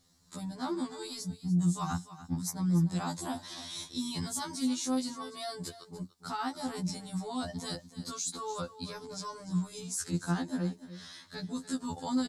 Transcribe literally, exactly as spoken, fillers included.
по именам, но у него есть два в основном оператора. И на самом деле еще один момент камеры для него, это то, что я бы назвала нуэристской камерой, как будто бы он